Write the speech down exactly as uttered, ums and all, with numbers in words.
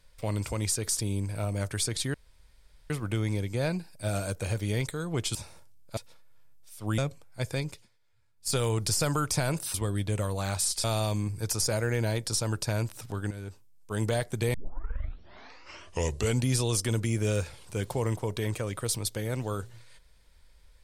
One in twenty sixteen. Um, after six years, we're doing it again uh, at the Heavy Anchor, which is uh, three, I think. So December tenth is where we did our last. Um, it's a Saturday night, December tenth. We're going to bring back the Dan. Uh, Ben Diesel is going to be the, the quote unquote Dan Kelly Christmas band. We're